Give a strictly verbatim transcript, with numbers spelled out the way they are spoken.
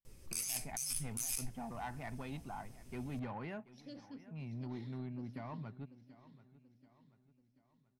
cái ảnh không thèm ra tôi cho đồ ăn cái ảnh quay đít lại kiểu người giỏi á, nuôi nuôi nuôi chó mà cứ